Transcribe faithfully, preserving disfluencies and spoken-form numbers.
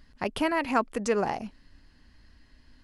I cannot help the delay.